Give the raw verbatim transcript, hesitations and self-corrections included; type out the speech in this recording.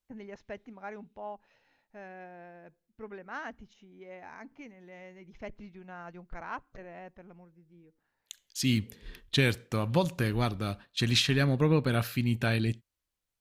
negli aspetti magari un po' eh, problematici e anche nelle- nei difetti di, una- di un carattere, eh, per l'amor di Dio. Sì, certo, a volte, guarda, ce li scegliamo proprio per affinità elettive